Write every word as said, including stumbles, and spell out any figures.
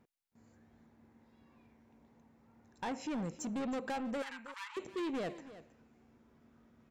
афина тебе мой кондер говорит привет